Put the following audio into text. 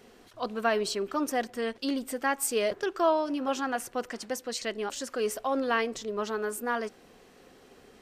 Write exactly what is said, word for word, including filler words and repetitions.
Odbywają się koncerty i licytacje, tylko nie można nas spotkać bezpośrednio. Wszystko jest online, czyli można nas znaleźć.